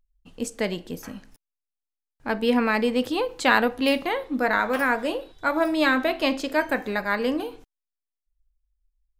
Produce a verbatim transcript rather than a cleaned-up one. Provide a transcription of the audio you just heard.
इस तरीके से। अब ये हमारी देखिए चारों प्लेट हैं बराबर आ गई। अब हम यहाँ पे कैंची का कट लगा लेंगे।